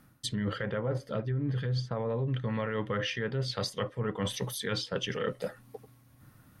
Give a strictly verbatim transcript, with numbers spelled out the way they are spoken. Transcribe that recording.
ამის მიუხედავად, სტადიონი დღეს სავალალო მდგომარეობაშია და სასწრაფო რეკონსტრუქციას საჭიროებდა.